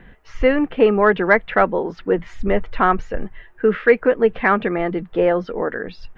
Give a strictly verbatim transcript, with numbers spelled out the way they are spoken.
Soon came more direct troubles with Smith-Thompson, who frequently countermanded Gale's orders.